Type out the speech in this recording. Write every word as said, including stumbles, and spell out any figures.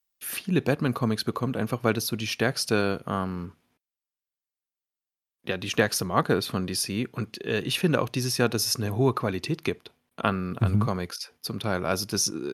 viele Batman-Comics bekommt, einfach weil das so die stärkste, ähm ja, die stärkste Marke ist von D C. Und, äh, ich finde auch dieses Jahr, dass es 'ne hohe Qualität gibt an an Mhm. Comics zum Teil. Also, das, äh